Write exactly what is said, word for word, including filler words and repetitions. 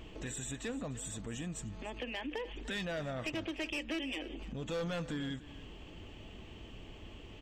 Tai susitinkam, susipažinsim. Nu, tu mentas? Tai ne, ne. Tai, kad tu sakei durnius. Nu, tai mentai...